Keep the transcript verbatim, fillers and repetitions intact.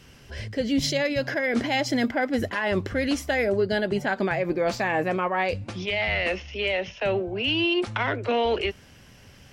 Could you share your current passion and purpose? I am pretty certain we're going to be talking about Every Girl Shines. Am I right? Yes, yes. So we, our goal is